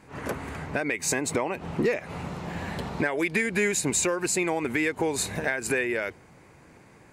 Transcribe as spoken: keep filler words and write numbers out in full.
That makes sense, don't it? Yeah. Now we do do some servicing on the vehicles as they uh,